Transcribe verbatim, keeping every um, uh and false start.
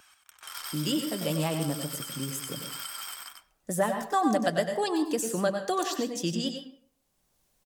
Лихо гоняли мотоциклисты. За окном на подоконнике суматошно терели